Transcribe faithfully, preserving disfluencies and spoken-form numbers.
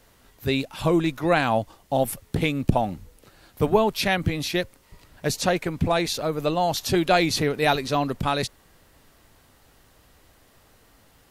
the holy grail of ping pong. The World Championship has taken place over the last two days here at the Alexandra Palace.